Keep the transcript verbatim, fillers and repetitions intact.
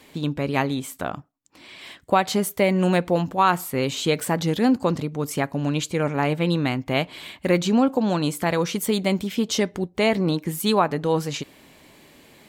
imperialistă. Cu aceste nume pompoase și exagerând contribuția comuniștilor la evenimente, regimul comunist a reușit să identifice puternic ziua de douăzeci